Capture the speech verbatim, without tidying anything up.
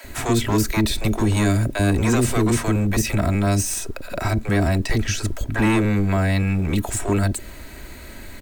Bevor es losgeht, Nico hier. Äh, in dieser Folge von Ein bisschen anders hatten wir ein technisches Problem. Mein Mikrofon hat